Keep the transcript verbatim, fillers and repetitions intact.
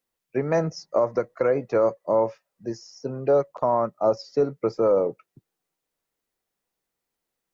Remains of the crater of this cinder cone are still preserved.